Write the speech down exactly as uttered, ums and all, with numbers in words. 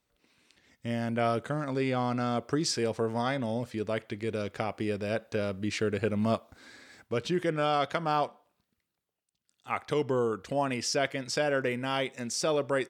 And uh, currently on uh, pre-sale for vinyl. If you'd like to get a copy of that, uh, be sure to hit them up. But you can uh, come out October twenty-second, Saturday night, and celebrate